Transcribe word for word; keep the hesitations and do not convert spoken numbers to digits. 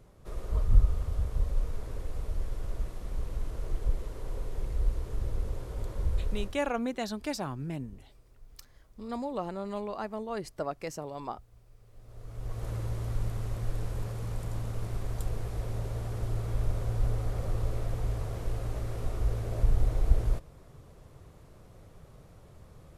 Niin kerro, miten sun kesä on mennyt? No mullahan on ollut aivan loistava kesäloma.